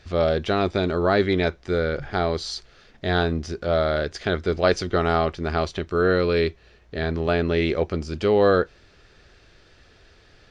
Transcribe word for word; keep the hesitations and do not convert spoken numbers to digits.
Uh, Jonathan arriving at the house, and uh, it's kind of the lights have gone out in the house temporarily, and the landlady opens the door.